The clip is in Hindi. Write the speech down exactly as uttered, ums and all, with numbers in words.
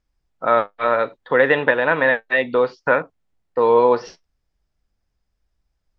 अ, अ, थोड़े दिन पहले ना मेरा एक दोस्त था, तो